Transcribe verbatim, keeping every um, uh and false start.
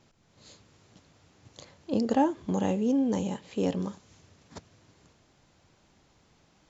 игра муравьиная ферма